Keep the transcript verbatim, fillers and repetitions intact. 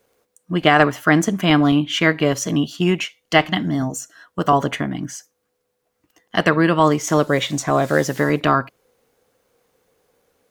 We gather with friends and family, share gifts, and eat huge, decadent meals with all the trimmings. At the root of all these celebrations, however, is a very dark